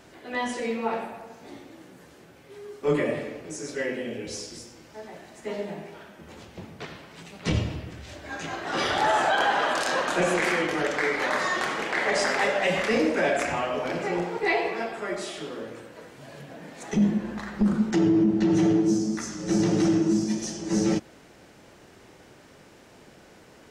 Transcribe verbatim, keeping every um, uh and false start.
The master you are. Okay, this is very dangerous. Just... Okay, stand back. That's the great part. Actually, I, I think that's how it went. Okay, okay. I'm not quite sure.